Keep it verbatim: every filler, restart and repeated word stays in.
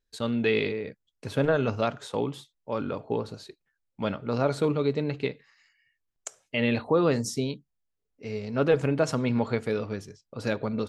son de... ¿Te suenan los Dark Souls o los juegos así? Bueno, los Dark Souls lo que tienen es que en el juego en sí eh, no te enfrentas a un mismo jefe dos veces. O sea, cuando